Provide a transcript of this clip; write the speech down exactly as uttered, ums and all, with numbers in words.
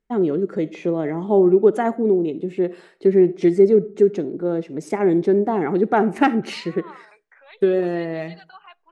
酱油就可以吃了。然后如果再糊弄点，就是就是直接就就整个什么虾仁蒸蛋，然后就拌饭吃。啊，可以，我觉得这对，个都还不